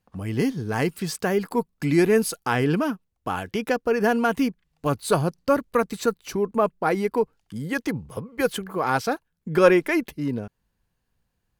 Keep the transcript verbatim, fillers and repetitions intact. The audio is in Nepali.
मैले लाइफस्टाइलको क्लियरेन्स आइलमा पार्टीका परिधानमाथि पचहत्तर प्रतिशत छुटमा पाइएको यति भव्य छुटको आशा गरेकै थिइनँ।